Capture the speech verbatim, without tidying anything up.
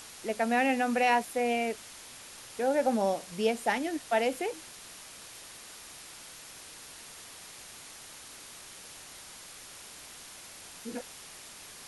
Le cambiaron el nombre hace, creo que como diez años, me parece.